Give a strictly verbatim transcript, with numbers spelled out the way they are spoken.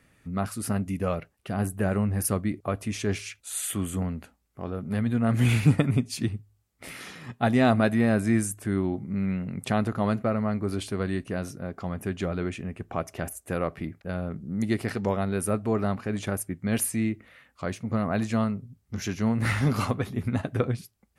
مخصوصا دیدار که از درون حسابی آتیشش سوزوند. حالا نمیدونم یعنی چی. علی احمدی عزیز تو چند تا کامنت برای من گذاشته، ولی یکی از کامنت جالبش اینه که پادکست تراپی، میگه که واقعا لذت بردم، خیلی چسبید، مرسی. خواهش میکنم علی جان، نوش جون قابلی نداشت.